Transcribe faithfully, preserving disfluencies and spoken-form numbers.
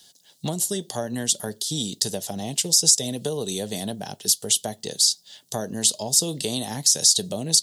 Monthly partners are key to the financial sustainability of Anabaptist Perspectives. Partners also gain access to bonus